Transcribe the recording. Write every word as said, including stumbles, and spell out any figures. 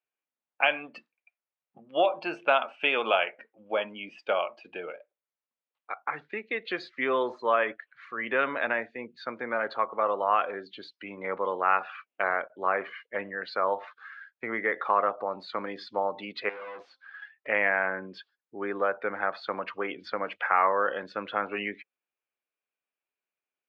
And what does that feel like when you start to do it? I think it just feels like freedom. And I think something that I talk about a lot is just being able to laugh at life and yourself. I think we get caught up on so many small details and we let them have so much weight and so much power. And sometimes when you